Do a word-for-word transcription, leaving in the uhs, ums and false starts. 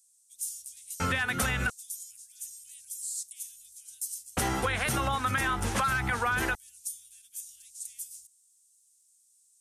Down a glen. We're heading along the Mount Barker Road.